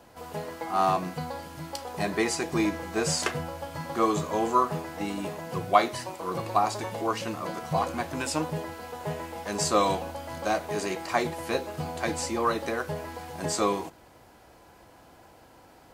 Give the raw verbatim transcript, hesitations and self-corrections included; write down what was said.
Um, and basically this goes over the, the white or the plastic portion of the clock mechanism, and so that is a tight fit, tight seal right there, and so